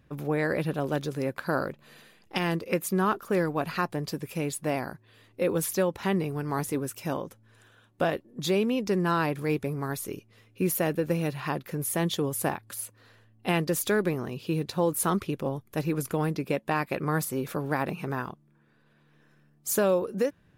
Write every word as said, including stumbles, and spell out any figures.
of where it had allegedly occurred, and it's not clear what happened to the case there. It was still pending when Marcy was killed. But Jamie denied raping Marcy. He said that they had had consensual sex. And disturbingly, he had told some people that he was going to get back at Marcy for ratting him out. So this